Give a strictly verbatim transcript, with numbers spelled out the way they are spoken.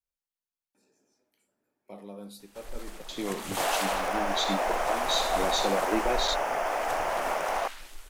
Per la densitat d'habitació i els moviments importants a les seves ribes.